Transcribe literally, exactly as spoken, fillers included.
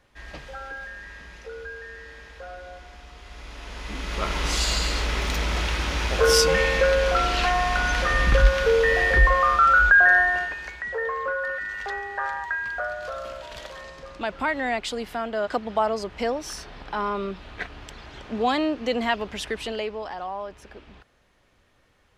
Let's see. My partner actually found a couple bottles of pills. Um, one didn't have a prescription label at all. It's a